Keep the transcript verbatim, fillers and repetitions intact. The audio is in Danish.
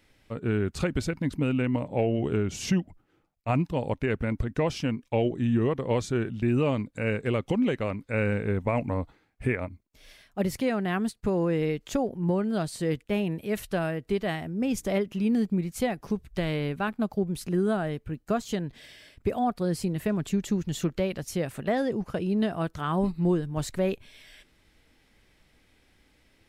øh, tre besætningsmedlemmer og øh, syv andre, og deriblandt Prigozhin, og i øvrigt også lederen af, eller grundlæggeren af øh, Wagner-hæren. Og det sker jo nærmest på øh, to måneders øh, dagen efter det, der mest af alt lignede et militærkup, da Wagner-gruppens leder øh, Prigozhin beordrede sine femogtyve tusind soldater til at forlade Ukraine og drage mod Moskva.